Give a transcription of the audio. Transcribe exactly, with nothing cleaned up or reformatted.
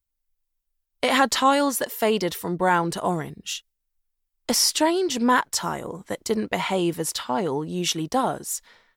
It had tiles that faded from brown to orange. A strange matte tile that didn't behave as tile usually does,